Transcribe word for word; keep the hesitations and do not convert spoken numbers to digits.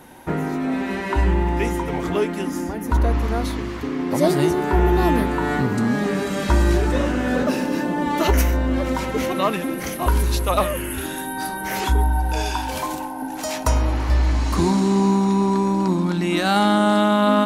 Deze is de machleukjes. Maar het staat hier naast je. Zeg eens wat mijn naam is. Dat? Ik ga nou niet staan. Cool, ja.